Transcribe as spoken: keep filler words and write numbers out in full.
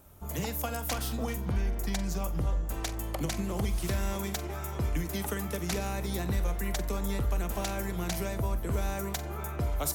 They follow fashion, we make things up. Nothing no wicked and we do it different every yardy. I never pre-put on yet, pan a party, man drive out the Rari.